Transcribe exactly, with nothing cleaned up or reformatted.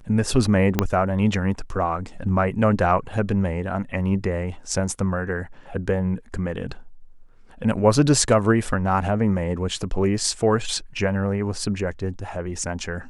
and this was made without any journey to Prague, and might no doubt have been made on any day since the murder had been committed. And it was a discovery for not having made which the police force generally was subjected to heavy censure.